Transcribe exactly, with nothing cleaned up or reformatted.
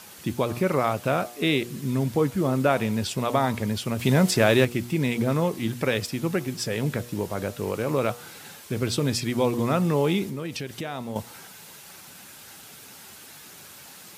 di qualche rata e non puoi più andare in nessuna banca, in nessuna finanziaria che ti negano il prestito perché sei un cattivo pagatore. Allora le persone si rivolgono a noi, noi cerchiamo